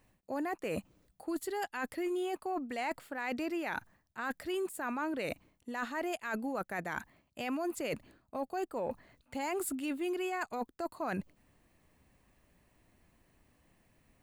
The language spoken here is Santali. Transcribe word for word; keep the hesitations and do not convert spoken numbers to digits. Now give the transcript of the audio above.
ᱚᱱᱟᱛᱮ ᱠᱷᱩᱪᱨᱟᱹ ᱟᱹᱠᱷᱨᱤᱧᱤᱭᱟᱹ ᱠᱚ ᱵᱞᱮᱠ ᱯᱷᱨᱟᱭᱰᱮ ᱨᱮᱭᱟᱜ ᱟᱹᱠᱷᱨᱤᱧ ᱥᱟᱢᱟᱝ ᱨᱮ ᱞᱟᱦᱟᱨᱮ ᱟᱹᱜᱩ ᱟᱠᱟᱫᱟ, ᱮᱢᱚᱱ ᱪᱮᱫ ᱚᱠᱚᱭ ᱠᱚ ᱛᱷᱮᱝᱠᱚᱥᱜᱤᱵᱷᱤᱝ ᱨᱮᱭᱟᱜ ᱚᱠᱛᱚ ᱠᱷᱚᱱ